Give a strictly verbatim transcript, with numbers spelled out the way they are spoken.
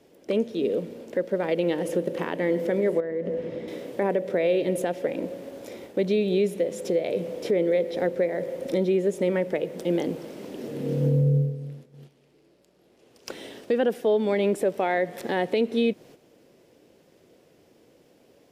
Thank you for providing us with a pattern from your word for how to pray in suffering. Would you use this today to enrich our prayer? In Jesus' name I pray, amen. We've had a full morning so far. Uh, thank you.